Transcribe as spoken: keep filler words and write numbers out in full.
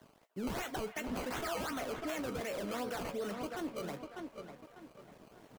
mi heɓal tagdi so tawama e temedere e nogas wona cappanɗe nayyi